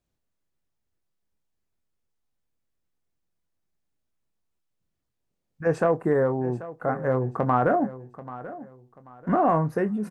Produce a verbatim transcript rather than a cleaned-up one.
Deixar o quê? É o, ca- é o camarão? Não, não sei disso.